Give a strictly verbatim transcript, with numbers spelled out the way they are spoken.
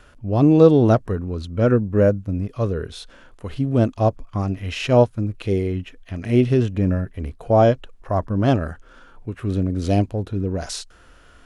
One little leopard was better bred than the others, for he went up on a shelf in the cage and ate his dinner in a quiet, proper manner, which was an example to the rest.